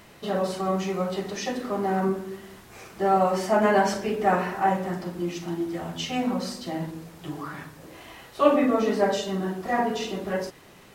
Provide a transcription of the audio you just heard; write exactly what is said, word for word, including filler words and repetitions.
vo svojom živote. To všetko nám do, sa na nás pýta aj táto dnešná nedeľa. Čieho ste ducha? Služby Božie začneme tradične pred